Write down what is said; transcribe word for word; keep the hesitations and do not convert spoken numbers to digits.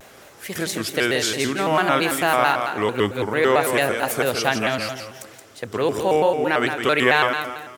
Fíjense ustedes, si uno analiza lo que ocurrió hace, hace dos años, se produjo una victoria